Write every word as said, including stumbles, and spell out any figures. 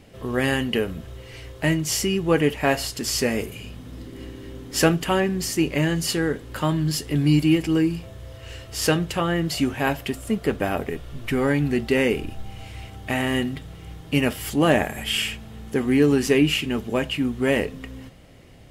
random and see what it has to say. Sometimes the answer comes immediately. Sometimes you have to think about it during the day, and in a flash, the realization of what you read